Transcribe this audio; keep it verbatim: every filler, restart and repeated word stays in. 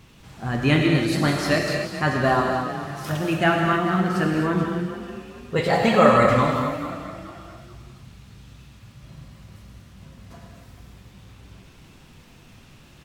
Uh, the engine is a Slant six, has about seventy thousand miles on it, seventy-one, which I think are original.